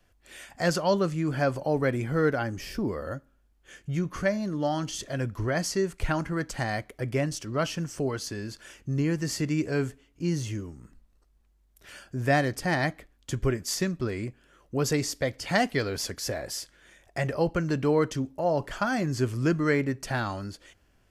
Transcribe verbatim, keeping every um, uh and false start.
As all of you have already heard, I'm sure, Ukraine launched an aggressive counterattack against Russian forces near the city of Izium. That attack, to put it simply, was a spectacular success and opened the door to all kinds of liberated towns,